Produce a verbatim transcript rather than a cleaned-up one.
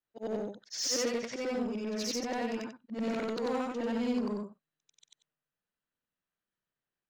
o Selección Universitaria de Narrativa Flamengo.